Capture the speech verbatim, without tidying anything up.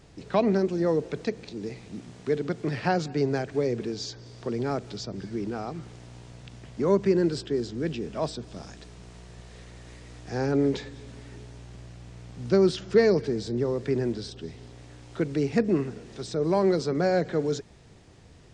Continental Europe particularly, Great Britain has been that way but is pulling out to some degree now. European industry is rigid, ossified. And those frailties in European industry could be hidden for so long as America was